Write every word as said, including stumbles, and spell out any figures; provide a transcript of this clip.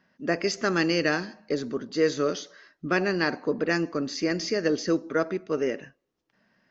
D'aquesta manera, els burgesos van anar cobrant consciència del seu propi poder.